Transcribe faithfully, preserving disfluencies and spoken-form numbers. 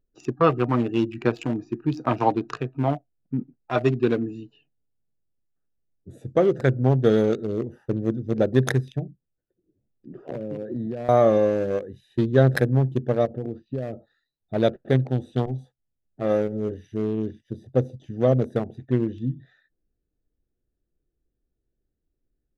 C'est pas vraiment une rééducation, mais c'est plus un genre de traitement, mmh, avec de la musique. C'est pas le traitement de, heu, au niveau de de la dépression? Franchement Heu, il y a, heu, il y a un traitement qui est par rapport aussi à à la pleine conscience. Heu, je je sais pas si tu vois, mais c'est en psychologie.